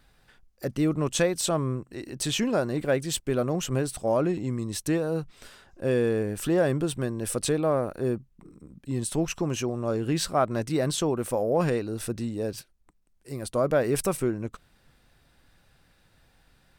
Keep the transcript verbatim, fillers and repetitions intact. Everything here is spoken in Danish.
at det er jo et notat, som tilsyneladende ikke rigtig spiller nogen som helst rolle i ministeriet. Øh, flere af embedsmændene fortæller øh, i Instrukskommissionen og i Rigsretten, at de anså det for overhalet, fordi at Inger Støjberg efterfølgende